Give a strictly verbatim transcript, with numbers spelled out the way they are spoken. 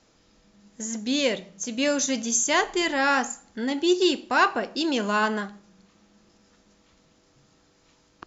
сбер тебе уже десятый раз набери папа и милана